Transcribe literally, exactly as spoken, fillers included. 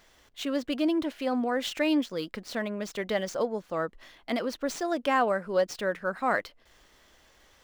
She was beginning to feel more strangely concerning Mister Dennis Oglethorpe, and it was Priscilla Gower who had stirred her heart.